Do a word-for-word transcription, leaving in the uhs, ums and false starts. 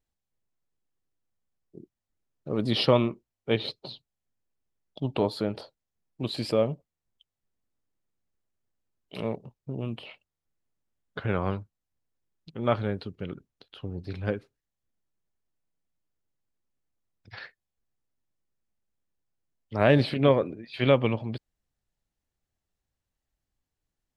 Aber die schon echt gut aussehend, muss ich sagen. Ja, und keine Ahnung. Im Nachhinein tut mir, tut mir die leid. Nein, ich will noch, ich will aber noch ein